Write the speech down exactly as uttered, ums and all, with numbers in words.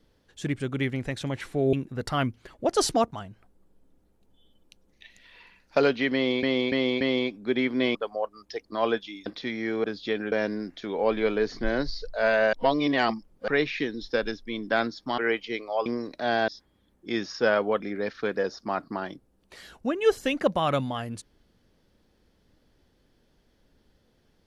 Sudipta, good evening. Thanks so much for the time. What's a smart mine? Hello, Jimmy. Good evening. The modern technology to you as general and to all your listeners. Uh, among in operations that has been done, smart dredging all uh, is uh, what we referred as smart mine. When you think about a mine,